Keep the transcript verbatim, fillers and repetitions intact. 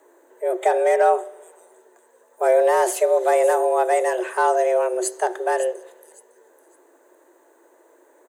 يكمله ويناسب بينه وبين الحاضر والمستقبل